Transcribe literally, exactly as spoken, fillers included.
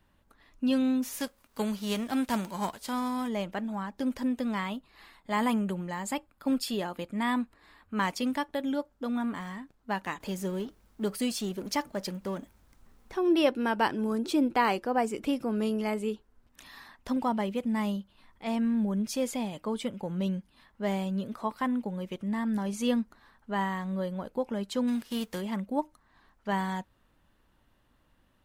Nhưng sự cống hiến âm thầm của họ cho nền văn hóa tương thân tương ái, lá lành đùm lá rách không chỉ ở Việt Nam mà trên các đất nước Đông Nam Á và cả thế giới được duy trì vững chắc và trường tồn. Thông điệp mà bạn muốn truyền tải qua bài dự thi của mình là gì? Thông qua bài viết này, em muốn chia sẻ câu chuyện của mình về những khó khăn của người Việt Nam nói riêng và người ngoại quốc nói chung khi tới Hàn Quốc, và